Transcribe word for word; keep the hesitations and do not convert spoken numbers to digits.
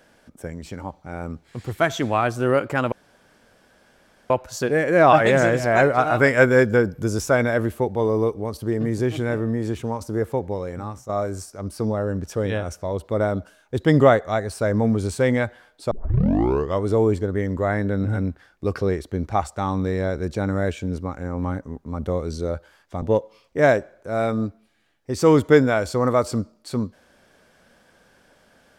things, you know. Um, and profession-wise, they're kind of opposite. They, they are, yeah. yeah. I, I think uh, they, they, there's a saying that every footballer look, wants to be a musician, every musician wants to be a footballer, you know. So it's, I'm somewhere in between, yeah. I suppose. But um, it's been great. Like I say, Mum was a singer, so I was always going to be ingrained, and, mm-hmm. and luckily it's been passed down the uh, the generations. My, you know, my my daughter's a fan, but yeah, um, it's always been there. So when I've had some some